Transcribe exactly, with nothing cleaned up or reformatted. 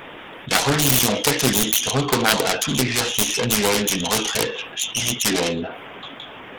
La religion catholique recommande à tout l'exercice annuel d'une retraite spirituelle.